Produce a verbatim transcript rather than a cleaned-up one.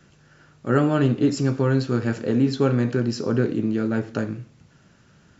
around one in eight Singaporeans will have at least one mental disorder in their lifetime